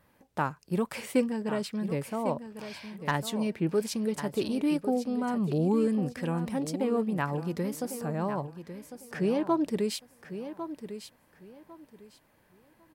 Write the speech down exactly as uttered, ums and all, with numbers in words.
이렇게 생각을 아, 하시면 이렇게 돼서 생각을 하시면 나중에 빌보드 싱글 차트 일 위 곡만 모은 그런 편집 앨범이 나오기도 했었어요. 그 앨범 들으시 그 앨범 들으시 그 앨범 들으시